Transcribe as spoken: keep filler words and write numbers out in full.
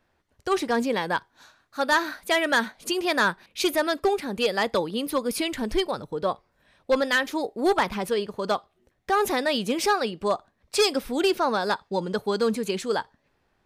都是刚进来的。好的，家人们，今天呢是咱们工厂店来抖音做个宣传推广的活动，我们拿出五百台做一个活动。刚才呢已经上了一波，这个福利放完了，我们的活动就结束了。